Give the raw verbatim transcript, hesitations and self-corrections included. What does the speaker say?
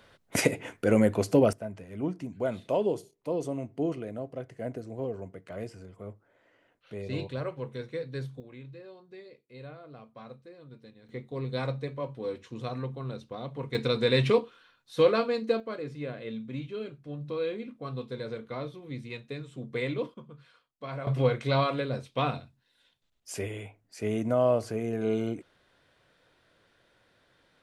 Pero me costó bastante. El último, bueno, todos, todos son un puzzle, ¿no? Prácticamente es un juego de rompecabezas el juego. Sí, Pero claro, porque es que descubrir de dónde era la parte donde tenías que colgarte para poder chuzarlo con la espada, porque tras del hecho solamente aparecía el brillo del punto débil cuando te le acercabas suficiente en su pelo para poder clavarle la espada. sí, sí, no, sí. el-